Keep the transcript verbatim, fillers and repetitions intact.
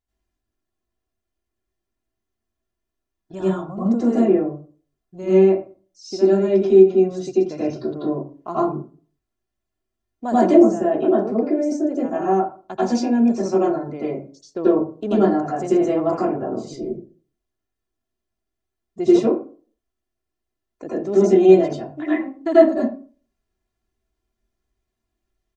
いや、ほんとだよ。ね、知らない経験をしてきた人と会う。ま、でもさ、今東京に住んでたら、あたしが見た空なんて、きっと今なんか全然わかるだろうし。でしょ？だってどうせ見えないじゃん。